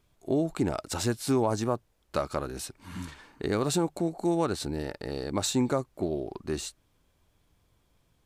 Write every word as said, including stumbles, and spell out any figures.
大きな挫折を味わったからです、うんえー、私の高校はですね、えーまあ、進学校でし